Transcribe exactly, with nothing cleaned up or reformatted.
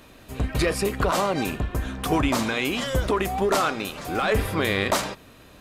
जैसे कहानी, थोड़ी नई थोड़ी पुरानी, लाइफ में